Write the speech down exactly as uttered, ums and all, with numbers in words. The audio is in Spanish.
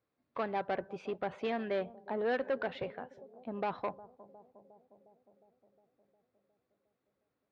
Con la participación de Alberto Callejas, en bajo.